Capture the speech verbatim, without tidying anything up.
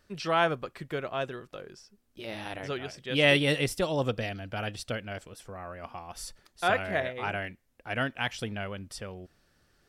driver, but could go to either of those. Yeah, I don't Is know. What you're suggesting? Yeah, yeah, it's still Oliver Bearman, but I just don't know if it was Ferrari or Haas. So okay. I don't, I don't actually know until